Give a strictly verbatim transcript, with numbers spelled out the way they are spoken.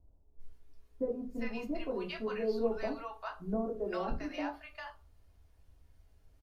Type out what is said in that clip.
Se distribuye, Se distribuye por el sur de Europa, Europa norte, de norte de África,